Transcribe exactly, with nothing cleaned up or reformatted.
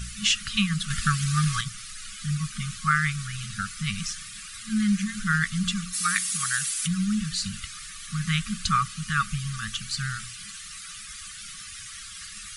He shook hands with her warmly, and looked inquiringly in her face, and then drew her into a quiet corner in a window seat, where they could talk without being much observed.